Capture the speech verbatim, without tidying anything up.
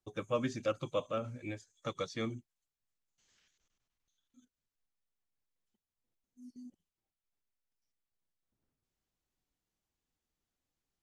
te fue a visitar tu papá en esta ocasión.